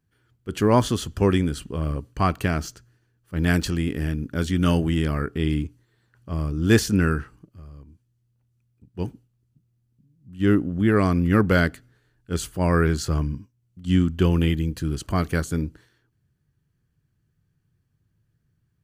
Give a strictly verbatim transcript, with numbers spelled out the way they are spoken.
but you're also supporting this uh, podcast financially. And as you know, we are a uh, listener. Um, well, you're we're on your back as far as um, you donating to this podcast. And